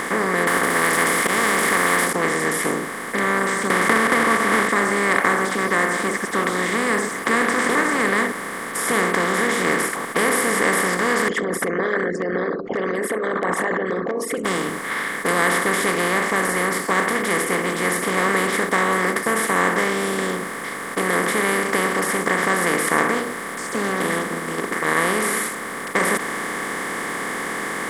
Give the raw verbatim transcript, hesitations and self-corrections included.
Assim, se eu não tenho conseguido fazer as atividades físicas todos os dias, que antes eu fazia, né? Sim, todos os dias. Esses, essas duas últimas semanas, eu não, pelo menos semana passada, eu não consegui. Eu acho que eu cheguei a fazer uns quatro dias. Teve dias que realmente eu estava muito cansada e, e não tirei o tempo assim pra fazer, sabe? Sim. E, mas essa